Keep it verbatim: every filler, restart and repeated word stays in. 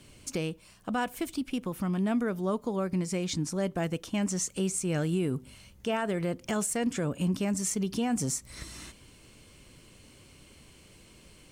Day, about fifty people from a number of local organizations led by the Kansas A C L U gathered at El Centro in Kansas City, Kansas.